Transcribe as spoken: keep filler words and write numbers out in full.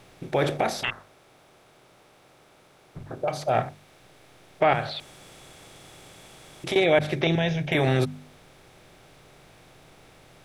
E pode passar. Pode passar. Fácil. Que eu acho que tem mais o quê? Uns